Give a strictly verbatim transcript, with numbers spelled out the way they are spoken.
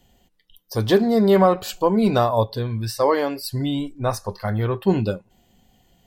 "Codziennie niemal przypomina o tym, wysyłając mi na spotkanie rotundę."